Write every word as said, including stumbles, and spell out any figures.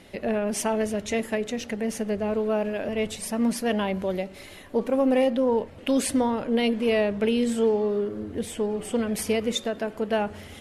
Saveza Čeha i Češke besede Daruvar reći samo sve najbolje. U prvom redu tu smo negdje blizu, su, su nam sjedišta, tako da